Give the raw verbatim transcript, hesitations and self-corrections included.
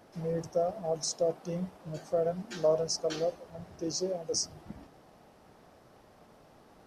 Made the All-Star team McFadden, Lawrence Culver and T J Anderson.